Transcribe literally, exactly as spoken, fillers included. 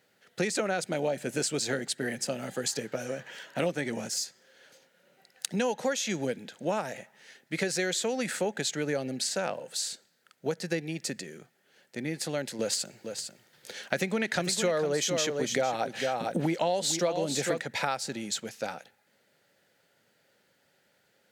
Please don't ask my wife if this was her experience on our first date, by the way. I don't think it was. No, of course you wouldn't. Why? Because they were solely focused really on themselves. What did they need to do? They needed to learn to listen, listen. I think when it comes to our relationship with God, we all struggle in different capacities with that.